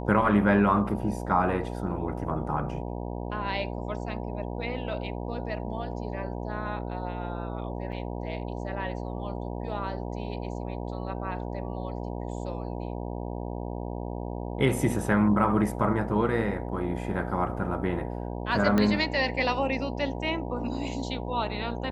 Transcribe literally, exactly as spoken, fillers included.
però a livello anche fiscale ci sono molti vantaggi. Ah, ecco, forse anche per quello, e poi per molti in realtà eh, ovviamente i salari sono molto più alti e si mettono da parte molti più soldi. E sì, se sei un bravo risparmiatore puoi riuscire a cavartela bene. Ah, Chiaramente. semplicemente perché lavori tutto il tempo e non esci fuori, in realtà